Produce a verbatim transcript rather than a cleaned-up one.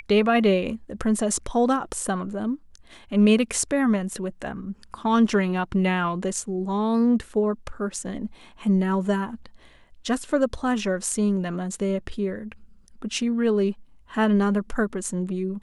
Day by day, the princess pulled up some of them and made experiments with them, conjuring up now this longed-for person and now that, just for the pleasure of seeing them as they appeared. But she really had another purpose in view.